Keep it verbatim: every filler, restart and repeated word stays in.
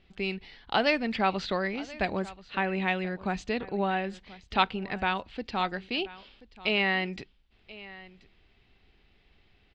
other than travel stories that was highly, highly requested was talking about photography and